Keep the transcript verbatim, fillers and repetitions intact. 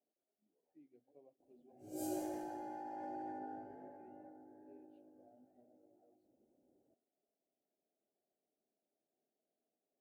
kwiga kw'abakozi bo mu